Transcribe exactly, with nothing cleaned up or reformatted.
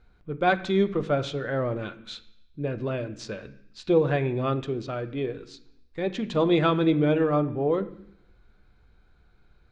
"But back to you, Professor Aronnax," Ned Land said, still hanging on to his ideas. "Can't you tell me how many men are on board?"